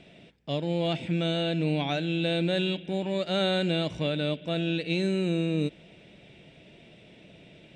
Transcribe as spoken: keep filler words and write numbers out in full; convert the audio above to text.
الرحمن علم القرآن خلق الإنسان